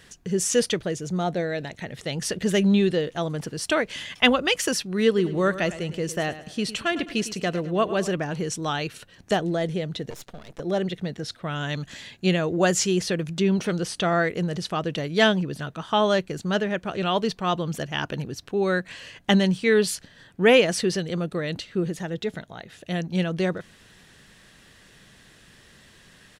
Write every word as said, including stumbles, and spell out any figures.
His sister plays his mother and that kind of thing, so because they knew the elements of his story. And what makes this really work, I think, is that he's trying to piece together what was it about his life that led him to this point, that led him to commit this crime. You know, was he sort of doomed from the start in that his father died young, he was an alcoholic, his mother had, you know, all these problems that happened, he was poor. And then here's Reyes, who's an immigrant who has had a different life. And, you know, they're...